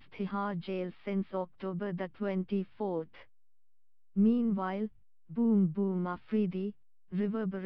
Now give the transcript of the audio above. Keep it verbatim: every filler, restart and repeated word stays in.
Tihar jail since October the twenty-fourth. Meanwhile, Boom Boom Afridi, reverberate